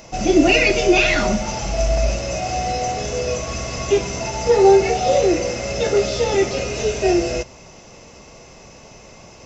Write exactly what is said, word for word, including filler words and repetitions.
Then where is it now? It's no longer here. It was shattered to pieces.